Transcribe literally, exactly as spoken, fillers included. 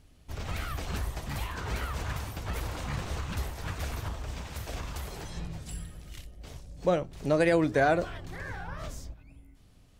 Bueno, no quería ultear.